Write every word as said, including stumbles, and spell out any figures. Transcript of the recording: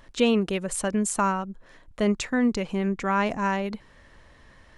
Jane gave a sudden sob, then turned to him dry-eyed.